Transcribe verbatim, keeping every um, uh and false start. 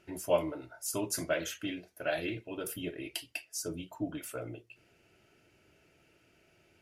Formen, so zum Beispiel drei- oder viereckig sowie kugelförmig.